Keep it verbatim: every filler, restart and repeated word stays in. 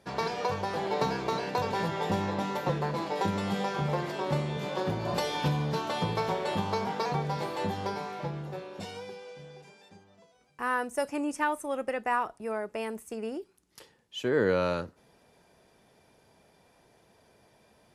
Um, so can you tell us a little bit about your band's C D? Sure. Uh,